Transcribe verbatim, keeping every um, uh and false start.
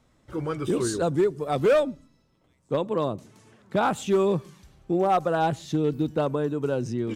Comando sou eu. Abriu? Abriu? Então pronto. Cássio, um abraço do tamanho do Brasil.